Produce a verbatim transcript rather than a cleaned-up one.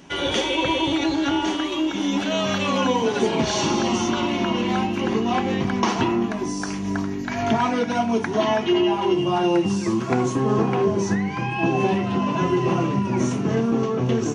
Counter them with love and not with violence. Okay, everybody.